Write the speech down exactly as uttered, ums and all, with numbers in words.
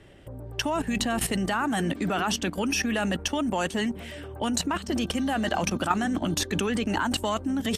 Torhüter Finn Dahmen überraschte Grundschüler mit Turnbeuteln und machte die Kinder mit Autogrammen und geduldigen Antworten richtig